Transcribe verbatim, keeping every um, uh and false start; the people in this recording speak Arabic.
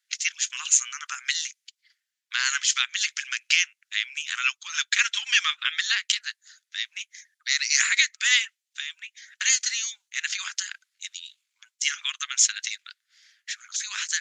كتير مش ملاحظه ان انا بعمل لك؟ ما انا مش بعمل لك بالمجان فاهمني. انا لو لو كانت امي ما بعمل لها كده فاهمني. يعني حاجه تبان فاهمني. انا تاني يوم يعني في واحده يعني دي النهارده من سنتين بقى، في واحده